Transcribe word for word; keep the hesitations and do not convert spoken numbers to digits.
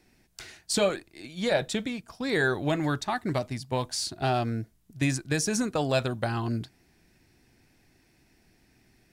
So, yeah, to be clear, when we're talking about these books, um, these this isn't the leather-bound